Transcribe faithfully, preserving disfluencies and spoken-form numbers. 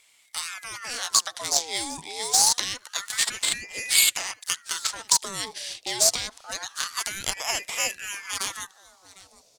Perhaps because you, you stop everything, you stop the, the clock's going, you stop, whatever, whatever, whatever.